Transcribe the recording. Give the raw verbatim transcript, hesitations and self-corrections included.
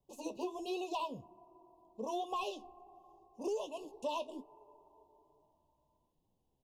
สื่อพิมพ์วันนี้หรือยังรู้ไหมเรื่องนั้นกลายเป็น